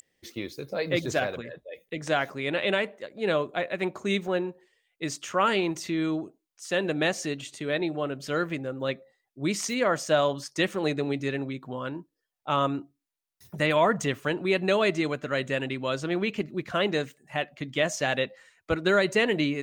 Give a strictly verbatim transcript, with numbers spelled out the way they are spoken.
excuse. The Titans exactly. just had a bad day. Exactly. And, and I, you know, I, I think Cleveland is trying to send a message to anyone observing them. Like, we see ourselves differently than we did in week one. Um, they are different. We had no idea what their identity was. I mean, we could, we kind of had, could guess at it, but their identity